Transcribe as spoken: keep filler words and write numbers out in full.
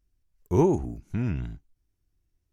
Oh, hmm.